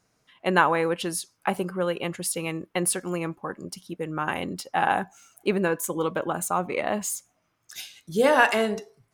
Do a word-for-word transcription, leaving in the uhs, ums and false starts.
in that way, which is, I think, really interesting and, and certainly important to keep in mind, uh, even though it's a little bit less obvious. Yeah. And